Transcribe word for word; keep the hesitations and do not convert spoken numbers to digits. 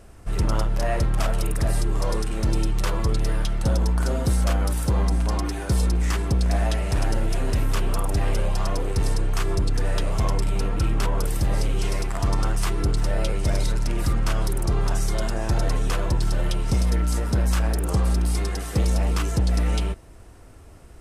In my back pocket, got two hoes, give me dough, yeah. Double cup, styrofoam, pour me up some true pay. I know you like me, my way, always a cool pay. The hoe give me more face, yeah, call my toupee. Fresh up beef from Noble, I slug her out of your place. Her tip, that's how I go, some to the face, I ease the pain.